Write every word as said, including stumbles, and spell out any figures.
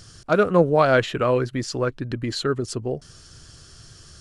I don't know why I should always be selected to be serviceable.